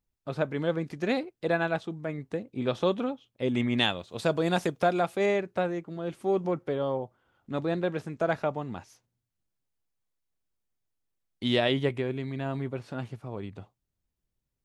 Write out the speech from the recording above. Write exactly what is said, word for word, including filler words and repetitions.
O sea, primero veintitrés eran a la sub veinte y los otros eliminados. O sea, podían aceptar la oferta de como del fútbol, pero no podían representar a Japón más. Y ahí ya quedó eliminado mi personaje favorito.